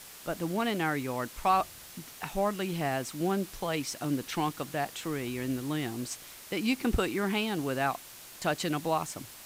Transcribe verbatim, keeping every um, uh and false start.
but the one in our yard pro hardly has one place on the trunk of that tree or in the limbs that you can put your hand without touching a blossom.